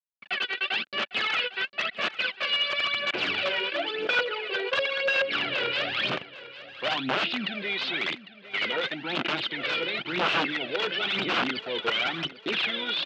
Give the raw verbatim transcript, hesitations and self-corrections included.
From Washington, D C, the American Broadcasting Company brings you the award-winning interview program, Issues